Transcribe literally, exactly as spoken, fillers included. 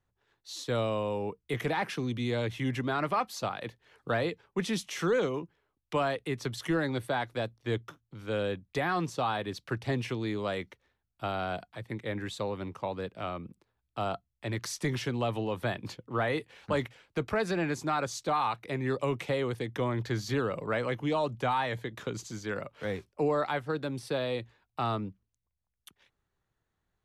So it could actually be a huge amount of upside, right? Which is true, but it's obscuring the fact that the the downside is potentially like, uh, I think Andrew Sullivan called it um, uh, an extinction level event, right? Like the president is not a stock and you're okay with it going to zero, right? Like we all die if it goes to zero. Right. Or I've heard them say, um,